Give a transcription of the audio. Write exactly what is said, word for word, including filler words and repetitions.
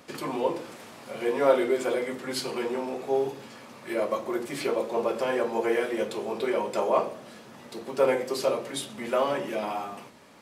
Tout le monde. Réunion à l'élo, il plus réunion moko. Il y a un collectif, il y a un combattant, il y a Montréal, il y a Toronto, il y a Ottawa. Tout le monde a plus bilan, il y a